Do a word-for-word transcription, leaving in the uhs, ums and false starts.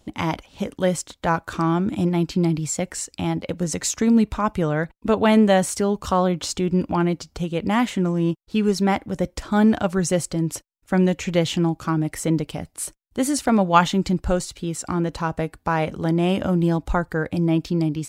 at hitlist dot com in nineteen ninety-six, and it was extremely popular. But when the still college student wanted to take it nationally, he was met with a ton of resistance from the traditional comic syndicates. This is from a Washington Post piece on the topic by Lanae O'Neill Parker in nineteen ninety-six.